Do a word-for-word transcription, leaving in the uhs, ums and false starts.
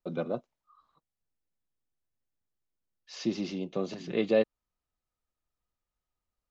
¿es verdad? Sí, sí, sí. Entonces ella